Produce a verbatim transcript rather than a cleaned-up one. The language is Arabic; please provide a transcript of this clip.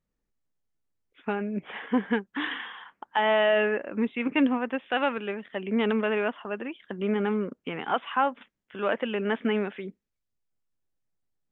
فن. آه مش يمكن هو ده السبب اللي بيخليني انام بدري واصحى بدري، خليني انام يعني اصحى في الوقت اللي الناس نايمة فيه.